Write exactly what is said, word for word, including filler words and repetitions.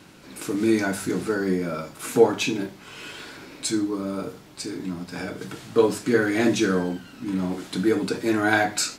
For me, I feel very uh, fortunate to, uh, to, you know, to have both Gary and Gerald, you know, to be able to interact